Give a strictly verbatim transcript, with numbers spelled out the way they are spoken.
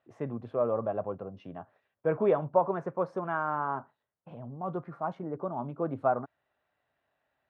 seduti sulla loro bella poltroncina. Per cui è un po' come se fosse una... è un modo più facile ed economico di fare una